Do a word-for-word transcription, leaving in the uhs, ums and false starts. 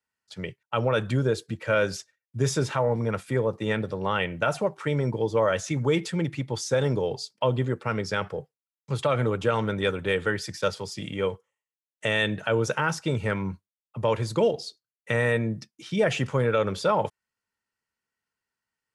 to me. I want to do this because this is how I'm going to feel at the end of the line. That's what premium goals are. I see way too many people setting goals. I'll give you a prime example. I was talking to a gentleman the other day, a very successful C E O, and I was asking him about his goals. And he actually pointed out himself,